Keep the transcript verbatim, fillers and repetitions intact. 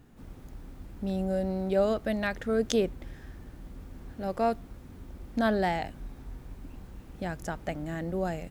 มีเงินเยอะเป็นนักธุรกิจแล้วก็นั่นแหละอยากจับแต่งงานด้วย